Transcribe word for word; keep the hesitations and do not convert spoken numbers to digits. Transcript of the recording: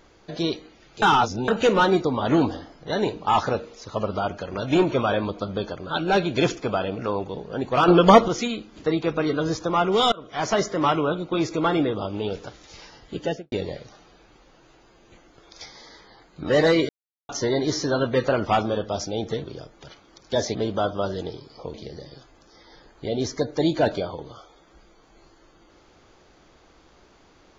कि के मानी तो मालूम है, यानी आखिरत से खबरदार करना, दीन के बारे में मुतब्बे करना, अल्लाह की गिरफ्त के बारे में लोगों को, यानी कुरान में बहुत वसी तरीके पर यह लफ्ज इस्तेमाल हुआ और ऐसा इस्तेमाल हुआ कि कोई इसके मानी में भाग नहीं होता। ये कैसे किया जाएगा? मेरे से यानी इससे ज्यादा बेहतर अल्फाज मेरे पास नहीं थे भैया पर, कैसे नई बात वाज़ेह नहीं हो किया जाएगा, यानी इसका तरीका क्या होगा?